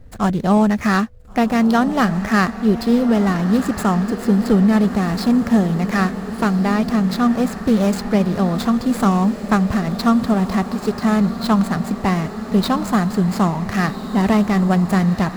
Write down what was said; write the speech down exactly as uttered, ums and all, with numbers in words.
Audio นะคะรายการย้อนหลังค่ะอยู่ที่เวลา ยี่สิบสองนาฬิกา นาฬิกาเช่นเคยนะคะฟังได้ทางช่อง เอส บี เอส Radio ช่องที่สองฟังผ่านช่องโทรทัศน์ดิจิทัลช่องสามสิบแปดหรือช่องสามศูนย์สองค่ะและรายการวันจันทร์กับ